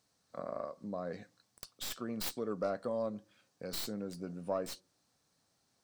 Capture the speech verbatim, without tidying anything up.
uh, my screen splitter back on as soon as the device